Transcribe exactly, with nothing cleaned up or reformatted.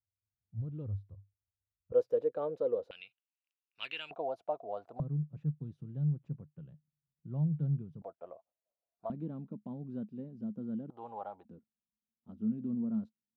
मदलो रस्तो रस्त्याचें काम चालू आसा न्ही, मागीर आमकां वचपाक वॉल्त मारून अशें पयसुल्ल्यान वचचें पडटलें. लाँग टर्न घेवचो पडटलो. मागीर आमकां पावूंक जातलें जाता जाल्यार दोन वरां भितर. आजुनूय दोन वरां आसतलीं.